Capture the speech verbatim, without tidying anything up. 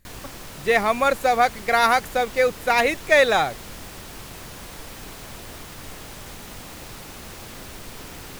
जे हमर सभक ग्राहक सबके उत्साहित कयलक।